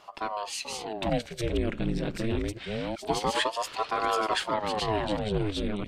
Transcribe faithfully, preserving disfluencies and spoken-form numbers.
s tými špeciálnymi organizáciami.